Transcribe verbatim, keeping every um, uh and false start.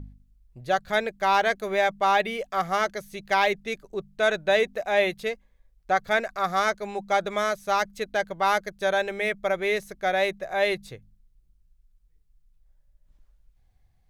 जखन कारक व्यापारी अहाँक सिकाइतिक उत्तर दैत अछि तखन अहाँक मुकदमा साक्ष्य तकबाक चरणमे प्रवेश करैत अछि।